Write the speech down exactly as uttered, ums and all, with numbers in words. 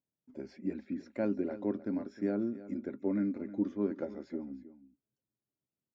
y el fiscal de la Corte Marcial interponen recurso de casación.